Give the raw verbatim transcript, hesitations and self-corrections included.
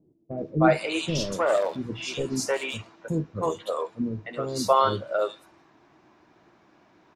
By age twelve, she had studied the koto and was fond of